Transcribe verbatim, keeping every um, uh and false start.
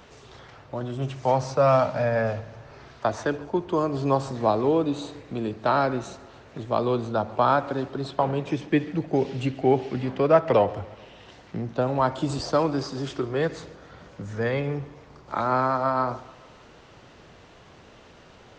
onde a gente possa é, estar sempre cultuando os nossos valores militares, os valores da pátria e principalmente o espírito do cor- de corpo de toda a tropa. Então, a aquisição desses instrumentos vem a